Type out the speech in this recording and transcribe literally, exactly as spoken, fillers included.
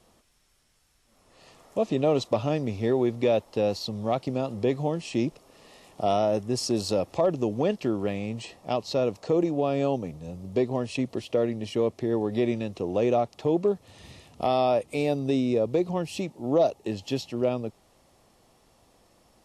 Well, if you notice behind me here, we've got uh, some Rocky Mountain Bighorn sheep. Uh, this is uh, part of the winter range outside of Cody, Wyoming. And the Bighorn sheep are starting to show up here. We're getting into late October. Uh, and the uh, Bighorn sheep rut is just around the